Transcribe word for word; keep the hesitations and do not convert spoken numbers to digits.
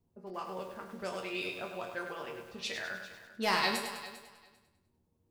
the level of comfortability of what they're willing to share. Yeah, I was